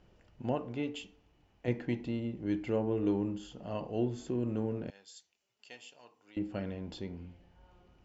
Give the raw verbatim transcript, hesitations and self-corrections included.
Mortgage equity withdrawal loans are also known as cash out refinancing.